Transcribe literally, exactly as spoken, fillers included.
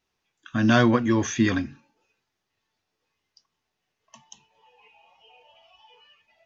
I know what you're feeling.